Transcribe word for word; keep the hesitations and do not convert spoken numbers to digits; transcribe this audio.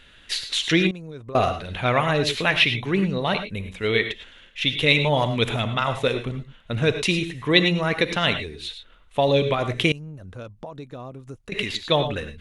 streaming with blood and her eyes flashing green lightning through it, she came on with her mouth open and her teeth grinning like a tiger's, followed by the king and her bodyguard of the thickest goblin,